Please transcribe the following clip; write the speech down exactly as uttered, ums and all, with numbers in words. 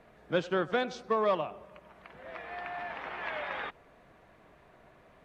Mister Vince Barilla.